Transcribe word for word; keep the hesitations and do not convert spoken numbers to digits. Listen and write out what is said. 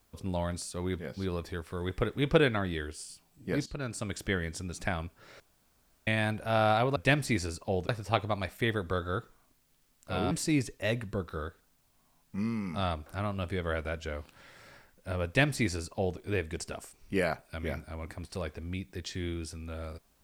in Lawrence, so we yes. we lived here for we put it we put in our years. Yes. We put in some experience in this town. And uh, I would like Dempsey's is old. I'd like to talk about my favorite burger, uh, Dempsey's Egg Burger. Mm. Um, I don't know if you ever had that, Joe. Uh, but Dempsey's is old. They have good stuff. Yeah. I mean, yeah. when it comes to like the meat they choose and the